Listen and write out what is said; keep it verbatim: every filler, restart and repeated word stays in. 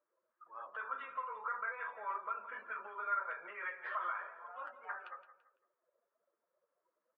waaw te ku ciy photo kat da ngay xool ban filtre moo gën a rafet nii rek di fa laxe